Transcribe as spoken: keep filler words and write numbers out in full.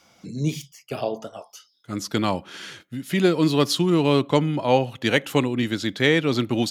nicht gehalten hat. Ganz genau. Viele unserer Zuhörer kommen auch direkt von der Universität oder sind berufs